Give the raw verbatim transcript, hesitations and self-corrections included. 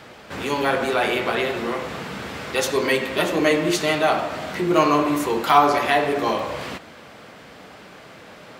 You don't gotta be like everybody else, bro. That's what make that's what make me stand out. People don't know me for causing havoc or